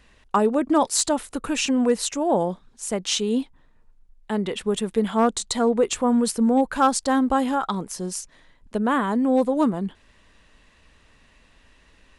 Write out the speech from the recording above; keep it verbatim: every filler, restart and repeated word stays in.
"I would not stuff the cushion with straw," said she, and it would have been hard to tell which one was the more cast down by her answers, the man or the woman.